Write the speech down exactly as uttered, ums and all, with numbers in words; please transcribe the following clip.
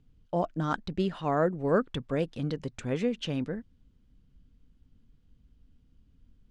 ought not to be hard work to break into the treasure chamber.